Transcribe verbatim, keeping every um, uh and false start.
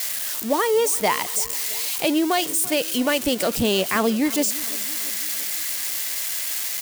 Why is that? And you might th- you might think, okay, Allie, you're just